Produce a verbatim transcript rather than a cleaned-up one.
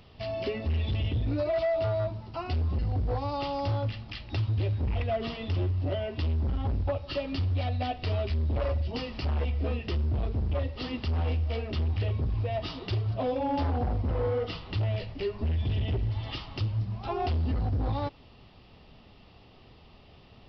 They really love and you want. The style really turn, but them gyal just get recycled, just get recycled. Them say it's over, and they really